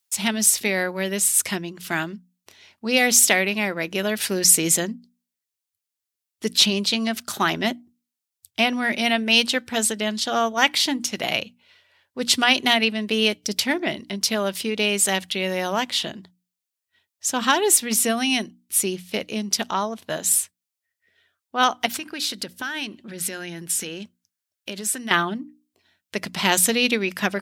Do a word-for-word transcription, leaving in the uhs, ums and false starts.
hemisphere where this is coming from, we are starting our regular flu season, the changing of climate, and we're in a major presidential election today, which might not even be determined until a few days after the election. So how does resiliency fit into all of this? Well, I think we should define resiliency. It is a noun, the capacity to recover